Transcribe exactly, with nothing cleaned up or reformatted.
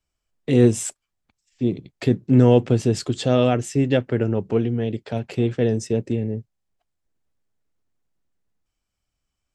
Es, sí, que no, pues he escuchado arcilla, pero no polimérica. ¿Qué diferencia tiene?